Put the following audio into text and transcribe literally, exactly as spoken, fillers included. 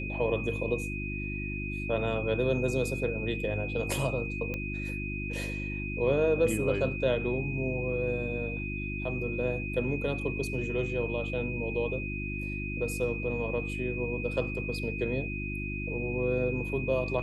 الحوارات دي خالص. فانا غالبا لازم اسافر امريكا يعني عشان اطلع على الفضاء. وبس ايوه ايوه. دخلت علوم والحمد لله. كان ممكن ادخل قسم الجيولوجيا والله عشان الموضوع ده، بس ربنا ما عرفش ودخلت قسم الكيمياء، والمفروض بقى اطلع